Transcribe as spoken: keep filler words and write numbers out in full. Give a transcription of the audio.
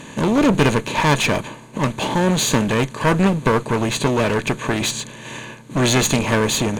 A little bit of a catch-up. On Palm Sunday, Cardinal Burke released a letter to priests resisting heresy in the